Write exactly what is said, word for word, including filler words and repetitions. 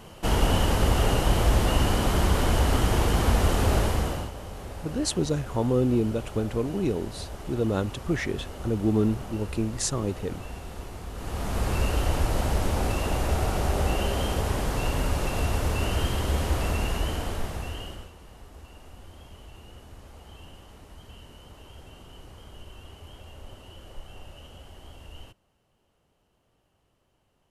But this was a harmonium that went on wheels, with a man to push it and a woman walking beside him.